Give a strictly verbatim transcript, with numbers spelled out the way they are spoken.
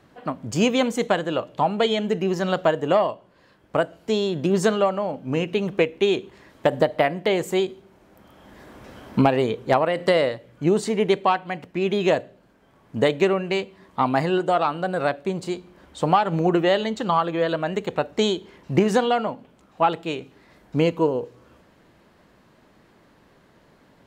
GVMC పరిధిలో తొంభై ఎనిమిది డివిజన్ల పరిధిలో ప్రతి డివిజన్లోనూ మీటింగ్ పెట్టి పెద్ద టెంట్ వేసి మరి ఎవరైతే యూసీడీ డిపార్ట్మెంట్ పీడీ గారు దగ్గరుండి ఆ మహిళల ద్వారా అందరిని రప్పించి సుమారు మూడు వేల నుంచి నాలుగు వేల మందికి ప్రతి డివిజన్లోనూ వాళ్ళకి మీకు